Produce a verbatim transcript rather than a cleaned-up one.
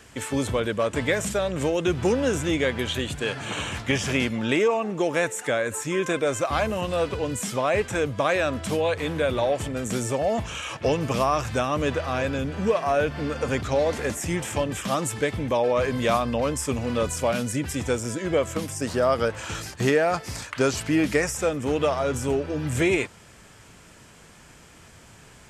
Die Fußballdebatte. Gestern wurde Bundesliga-Geschichte geschrieben. Leon Goretzka erzielte das hundertzweite Bayern-Tor in der laufenden Saison und brach damit einen uralten Rekord, erzielt von Franz Beckenbauer im Jahr neunzehnhundertzweiundsiebzig. Das ist über fünfzig Jahre her. Das Spiel gestern wurde also umweht.